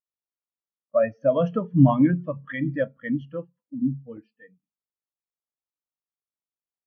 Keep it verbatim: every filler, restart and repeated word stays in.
Bei Sauerstoffmangel verbrennt der Brennstoff unvollständig.